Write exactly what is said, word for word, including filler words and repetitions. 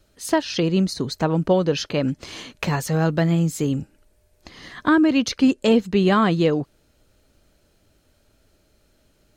sa širim sustavom podrške, kazao je Albanese. Američki F B I je u